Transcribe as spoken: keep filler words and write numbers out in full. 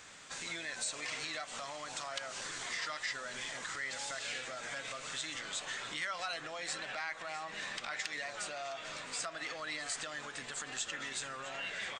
unit so we can heat up the whole entire structure and, and create effective uh, bed bug procedures. You hear a lot of noise in the background. Actually, that's uh, some of the audience dealing with the different distributors in a room.